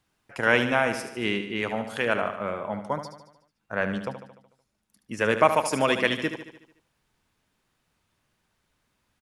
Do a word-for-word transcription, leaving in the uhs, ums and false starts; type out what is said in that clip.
Reina est, est, est rentré à la, euh, en pointe, à la mi-temps. Ils n'avaient pas forcément les qualités.